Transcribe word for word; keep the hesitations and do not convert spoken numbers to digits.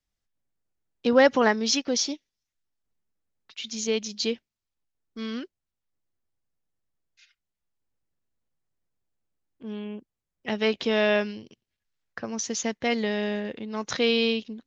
Et ouais, pour la musique aussi, tu disais D J. Mhm. Mm. Avec, euh, comment ça s'appelle, euh, une entrée.